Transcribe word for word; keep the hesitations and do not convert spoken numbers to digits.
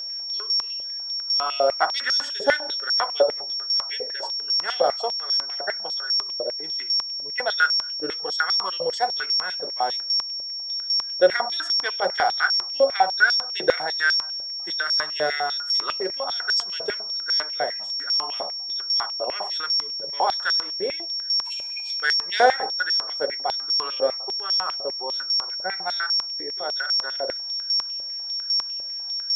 Uh, tapi dia saya tidak berharap bahwa teman-teman K P tidak sepenuhnya langsung melemparkan persoalan itu kepada T V. Mungkin ada duduk bersama merumuskan bagaimana yang terbaik. Dan hampir setiap acara itu ada tidak hanya tidak hanya film, itu ada semacam guidelines di awal di depan bahwa film ini, bahwa acara ini sebaiknya itu di, apakah dipandu oleh orang tua atau boleh untuk anak-anak, itu ada ada ada